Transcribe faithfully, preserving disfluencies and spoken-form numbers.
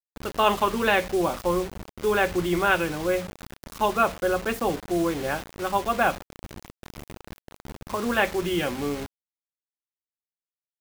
แต่ตอนเขาดูแลกูอ่ะเขาดูแลกูดีมากเลยนะเว้ยเขาแบบไปรับไปส่งกูอย่างเงี้ยแล้วเขาก็แบบเขาดูแลกูดีอ่ะมึง